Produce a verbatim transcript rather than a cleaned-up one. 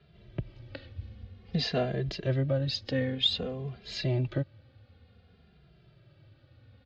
Besides, everybody stares, so seeing per